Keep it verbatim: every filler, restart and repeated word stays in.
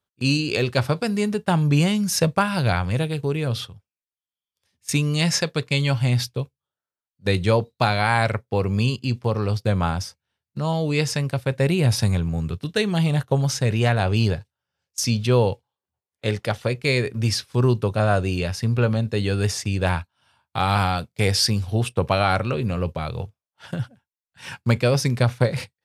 Y el café pendiente también se paga. Mira qué curioso. Sin ese pequeño gesto de yo pagar por mí y por los demás, no hubiesen cafeterías en el mundo. ¿Tú te imaginas cómo sería la vida si yo, el café que disfruto cada día, simplemente yo decida uh, que es injusto pagarlo y no lo pago? Me quedo sin café